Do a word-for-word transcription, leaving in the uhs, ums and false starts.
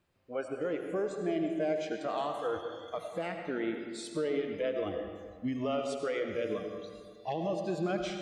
was the very first manufacturer to offer a factory spray and bed lamp. We love spray and bed lamps. Almost as much